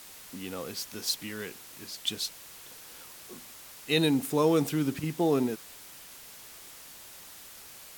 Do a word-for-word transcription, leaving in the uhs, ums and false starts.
you know, it's the Spirit is just in and flowing through the people, and it,